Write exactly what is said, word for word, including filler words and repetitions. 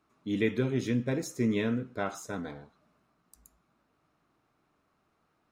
Il est d'origine palestinienne par sa mère.